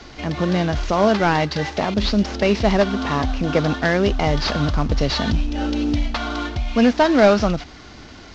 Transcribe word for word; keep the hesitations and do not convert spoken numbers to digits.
and putting in a solid ride to establish some space ahead of the pack can give an early edge in the competition. When the sun rose on the